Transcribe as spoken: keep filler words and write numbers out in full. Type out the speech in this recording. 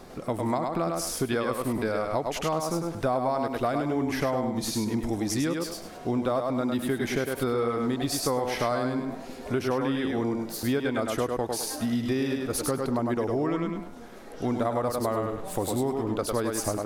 auf dem Marktplatz für die Eröffnung der Hauptstraße. Da war eine kleine Modenschau, ein bisschen improvisiert. Und da hatten dann die vier Geschäfte Medistore, Shine, Le Jolly und wir denn als Shirtbox die Idee, das könnte man wiederholen. Und da haben wir das mal versucht und das war jetzt halt